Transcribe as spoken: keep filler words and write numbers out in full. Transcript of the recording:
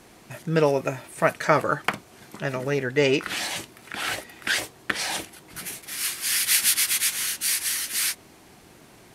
middle of the front cover at a later date.